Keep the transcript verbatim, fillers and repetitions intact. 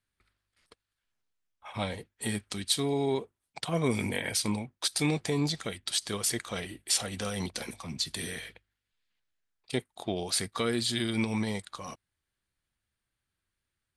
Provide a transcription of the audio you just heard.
はい。えっと、一応、多分ね、その靴の展示会としては世界最大みたいな感じで、結構世界中のメーカ